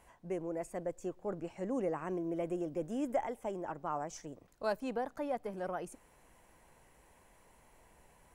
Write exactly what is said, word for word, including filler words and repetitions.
بمناسبة قرب حلول العام الميلادي الجديد ألفين وأربعة وعشرين. وفي برقيته للرئيس